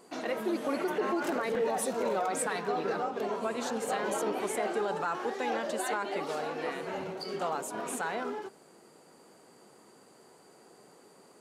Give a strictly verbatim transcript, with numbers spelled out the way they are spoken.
Recite mi, koliko ste puta najbolje posetili ovaj sajam knjiga? Godišnji sajam sam posetila dva puta, inače svake godine dolazim na sajam.